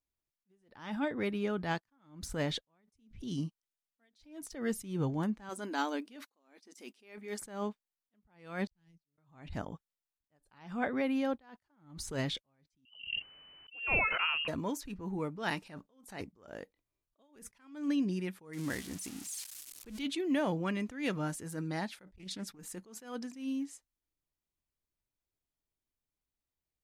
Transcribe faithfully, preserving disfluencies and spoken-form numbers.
Visit iHeartRadio.com slash RTP for a chance to receive a one thousand dollars gift card to take care of yourself and prioritize your heart health. That's iHeartRadio.com slash RTP. That most people who are Black have O-type blood. O is commonly needed for emergencies. But did you know one in three of us is a match for patients with sickle cell disease?